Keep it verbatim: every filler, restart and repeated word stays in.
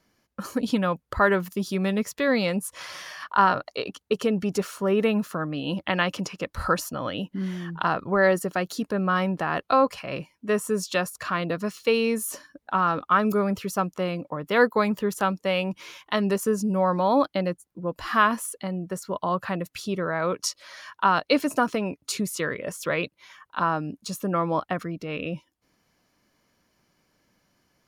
you know, part of the human experience, uh, it, it can be deflating for me and I can take it personally. Mm. Uh, whereas if I keep in mind that, okay, this is just kind of a phase, uh, I'm going through something or they're going through something, and this is normal and it will pass and this will all kind of peter out. Uh, if it's nothing too serious, right? Um, just the normal everyday